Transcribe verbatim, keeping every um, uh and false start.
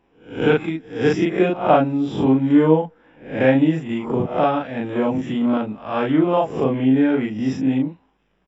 Jessica Tan Soon Neo, Denis D'Cotta, and Leong Chee Mun. Are you not familiar with these names?